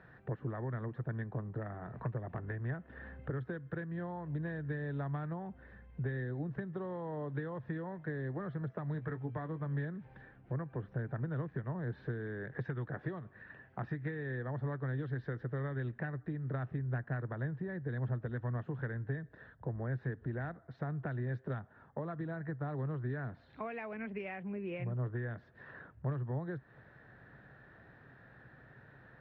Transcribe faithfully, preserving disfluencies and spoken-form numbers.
por su labor en la lucha también contra, contra la pandemia. Pero este premio viene de la mano de un centro de ocio que, bueno, siempre está muy preocupado también, bueno, pues eh, también del ocio, ¿no? Es, eh, es educación. Así que vamos a hablar con ellos. Es, se trata del Karting Racing Dakar Valencia y tenemos al teléfono a su gerente, como es eh, Pilar Santaliestra. Hola Pilar, ¿qué tal? Buenos días. Hola, buenos días, muy bien. Buenos días. Bueno, supongo que